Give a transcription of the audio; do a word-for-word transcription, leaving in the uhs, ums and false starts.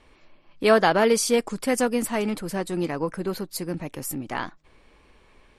이어 나발리 씨의 구체적인 사인을 조사 중이라고 교도소 측은 밝혔습니다.